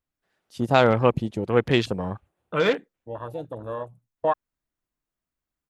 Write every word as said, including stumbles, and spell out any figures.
其他人喝啤酒都会配什么？哎，我好像懂了哦。花